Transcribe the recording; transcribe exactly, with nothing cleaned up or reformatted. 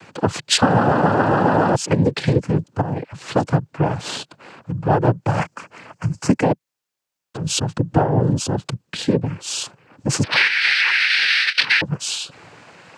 facilitated by a flathead breast and leather back and thicker of the bones of the pubis.